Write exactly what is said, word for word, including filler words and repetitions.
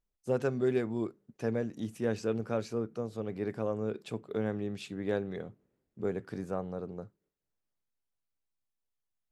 Zaten böyle bu temel ihtiyaçlarını karşıladıktan sonra geri kalanı çok önemliymiş gibi gelmiyor. Böyle kriz anlarında.